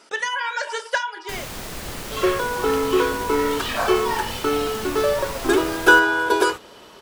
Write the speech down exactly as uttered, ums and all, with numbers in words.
Banana Hamster sandwiches!